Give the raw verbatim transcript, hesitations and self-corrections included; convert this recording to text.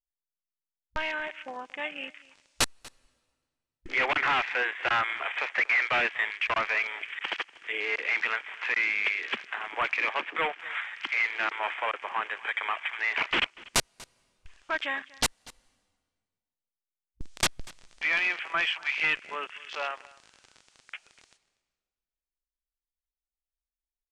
Aye, aye, four, go ahead. Yeah, one half is um, assisting ambos and driving the ambulance to um, Waikato Hospital, and um, I'll follow behind and pick him up from there. Roger. The only information we had was um,